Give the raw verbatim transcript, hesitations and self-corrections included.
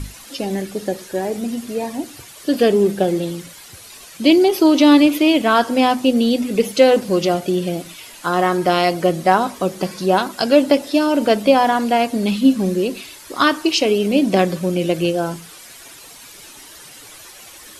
Channel को subscribe नहीं किया है तो ज़रूर कर लें। दिन में सो जाने से रात में आपकी नींद डिस्टर्ब हो जाती है। आरामदायक गद्दा और तकिया, अगर तकिया और गद्दे आरामदायक नहीं होंगे तो आपके शरीर में दर्द होने लगेगा।